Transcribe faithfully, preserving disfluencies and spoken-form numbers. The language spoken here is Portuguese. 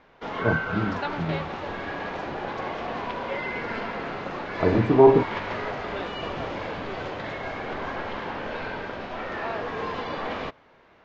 A gente volta.